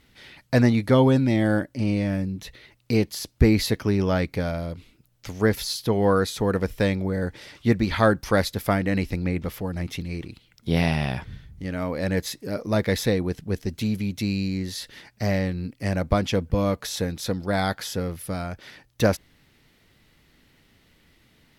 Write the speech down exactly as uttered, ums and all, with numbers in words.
And then you go in there and it's basically like a thrift store sort of a thing where you'd be hard pressed to find anything made before nineteen eighty. Yeah. You know, and it's uh, like I say, with, with the D V Ds and and a bunch of books and some racks of uh, dust.